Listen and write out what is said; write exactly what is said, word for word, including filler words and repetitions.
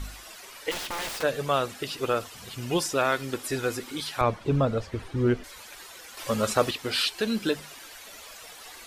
Ich weiß ja immer, ich oder ich muss sagen, beziehungsweise ich habe immer das Gefühl, und das habe ich bestimmt